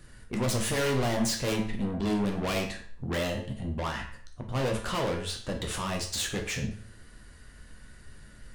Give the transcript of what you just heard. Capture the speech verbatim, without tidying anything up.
It was a fairy landscape in blue and white, red and black, a play of colors that defies description.